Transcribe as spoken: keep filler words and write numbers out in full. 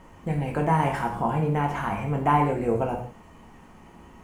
ยังไงก็ได้ครับขอให้นิน่าถ่ายให้มันได้เร็วๆก็แล้ว